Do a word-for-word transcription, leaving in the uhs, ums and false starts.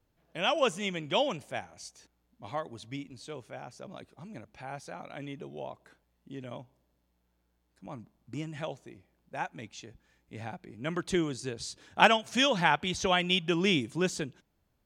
And I wasn't even going fast. My heart was beating so fast. I'm like, I'm going to pass out. I need to walk, you know. Come on, being healthy. That makes you, you happy. Number two is this. I don't feel happy, so I need to leave. Listen,